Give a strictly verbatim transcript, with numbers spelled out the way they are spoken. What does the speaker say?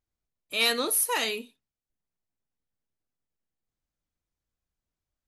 É, não sei.